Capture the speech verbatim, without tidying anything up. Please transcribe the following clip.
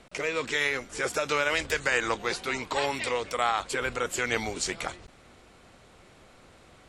Credo che sia stato veramente bello questo incontro tra celebrazioni e musica.